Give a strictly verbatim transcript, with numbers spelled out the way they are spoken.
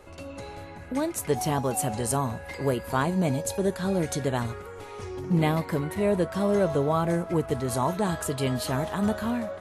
Once the tablets have dissolved, wait five minutes for the color to develop. Now compare the color of the water with the dissolved oxygen chart on the card.